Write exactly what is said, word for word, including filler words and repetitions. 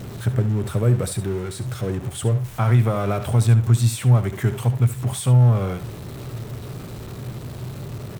S'épanouir au travail, bah, c'est, de, c'est de travailler pour soi. Arrive à la troisième position avec trente-neuf pour cent. Euh,